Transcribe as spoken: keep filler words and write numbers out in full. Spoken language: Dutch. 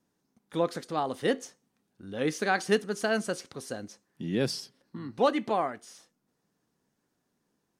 Klokslag twaalf hit. Luisteraarshit met zesenzestig procent. Yes. Hmm. Body Parts.